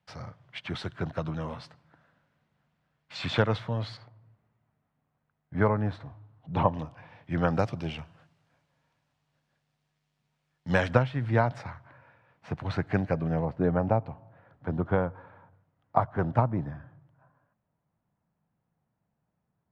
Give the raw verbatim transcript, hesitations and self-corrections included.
să știu să cânt ca dumneavoastră. Și ce a răspuns violonistul? Doamnă, eu mi-am dat-o deja. Mi-aș da și viața să pot să cânt ca dumneavoastră. Eu mi-am dat-o. Pentru că a cânta bine